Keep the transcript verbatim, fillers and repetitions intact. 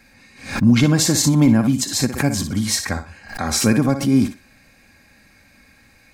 Můžeme se s nimi navíc setkat zblízka a sledovat jejich